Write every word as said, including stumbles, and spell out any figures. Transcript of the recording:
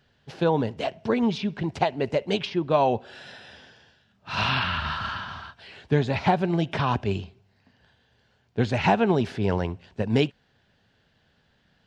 fulfillment, that brings you contentment, that makes you go, ah, there's a heavenly copy. There's a heavenly feeling that makes